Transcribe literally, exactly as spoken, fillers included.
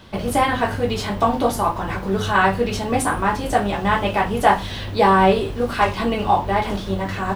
อย่างที่แจ้งนะคะคือดิฉันต้องตรวจสอบก่อนนะคะคุณลูกค้าคือดิฉันไม่สามารถที่จะมีอำนาจในการที่จะย้ายลูกค้าท่านหนึ่งออกได้ทันทีนะคะ